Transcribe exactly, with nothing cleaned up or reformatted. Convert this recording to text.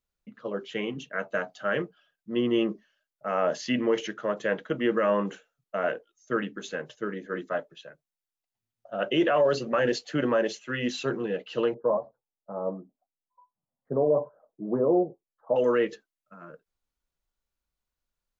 color change at that time, meaning uh, seed moisture content could be around uh, thirty percent, thirty, thirty-five percent. Uh, eight hours of minus two to minus three is certainly a killing frost. Um, canola will tolerate uh,